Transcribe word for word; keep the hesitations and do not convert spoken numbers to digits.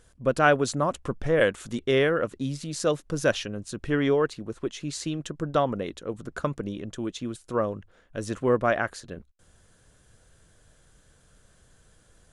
But I was not prepared for the air of easy self-possession and superiority with which he seemed to predominate over the company into which he was thrown, as it were by accident.